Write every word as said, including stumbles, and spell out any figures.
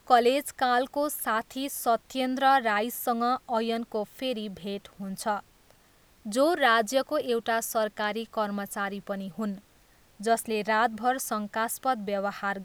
कलेजकालको साथी सत्येन्द्र राईसँग अयनको फेरि भेट हुन्छ, जो राज्यको एउटा सरकारी कर्मचारी पनि हुन्, जसले रातभर शङ्कास्पद व्यवहार